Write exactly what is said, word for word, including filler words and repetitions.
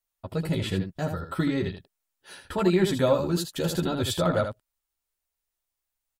application ever created. Twenty years ago, it was just another startup